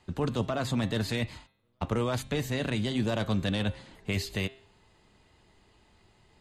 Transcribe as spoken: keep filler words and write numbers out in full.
el puerto para someterse a pruebas P C R y ayudar a contener este